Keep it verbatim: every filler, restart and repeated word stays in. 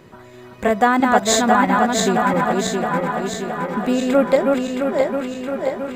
പ്രധാന ഭക്ഷണമാണ് ബീട്രൂട്ട്.